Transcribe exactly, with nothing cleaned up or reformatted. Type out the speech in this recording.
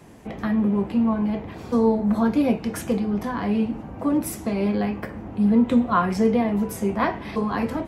and working on it. So बहुत ही hectic schedule था. I couldn't spare like even two hours a day, I would say that. So I thought